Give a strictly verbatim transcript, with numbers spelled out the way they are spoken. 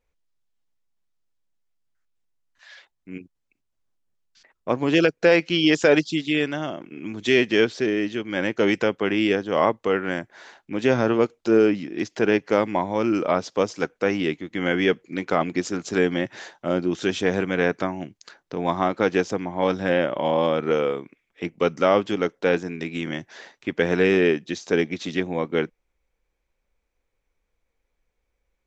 हम्म। और मुझे लगता है कि ये सारी चीजें है ना, मुझे जैसे जो मैंने कविता पढ़ी या जो आप पढ़ रहे हैं, मुझे हर वक्त इस तरह का माहौल आसपास लगता ही है, क्योंकि मैं भी अपने काम के सिलसिले में अ, दूसरे शहर में रहता हूँ। तो वहाँ का जैसा माहौल है, और अ, एक बदलाव जो लगता है जिंदगी में, कि पहले जिस तरह की चीजें हुआ करती